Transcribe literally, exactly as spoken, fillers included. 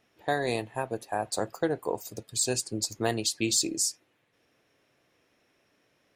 Riparian habitats are critical for the persistence of many species.